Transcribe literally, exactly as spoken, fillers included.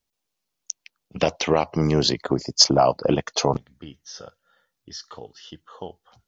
That rap music with its loud electronic beats is called hip hop.